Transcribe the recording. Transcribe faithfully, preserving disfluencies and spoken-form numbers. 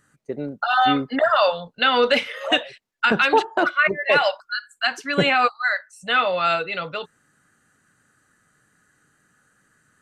Didn't um, you? No, no. They, I, I'm just a hired help. That's that's really how it works. No, uh, you know, Bill.